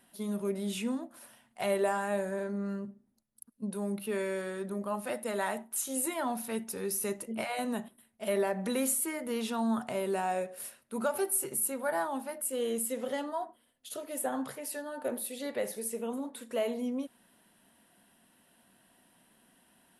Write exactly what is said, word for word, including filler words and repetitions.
qui est une religion. Elle a euh, donc euh, donc en fait, elle a attisé en fait euh, cette haine. Elle a blessé des gens. Elle a donc en fait c'est c'est- voilà en fait c'est c'est vraiment. Je trouve que c'est impressionnant comme sujet parce que c'est vraiment toute la limite